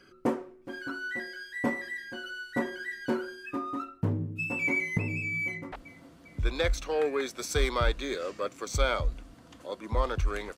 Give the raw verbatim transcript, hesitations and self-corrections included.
The next hallway's the same idea, but for sound. I'll be monitoring